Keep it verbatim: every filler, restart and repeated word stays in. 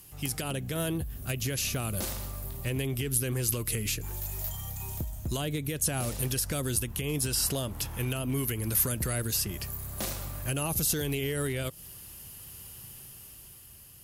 He's got a gun. I just shot him. And then gives them his location. Liga gets out and discovers that Gaines is slumped and not moving in the front driver's seat. An officer in the area